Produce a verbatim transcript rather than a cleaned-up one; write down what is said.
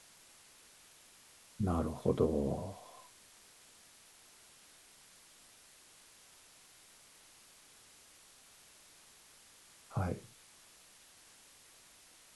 なるほど。はい。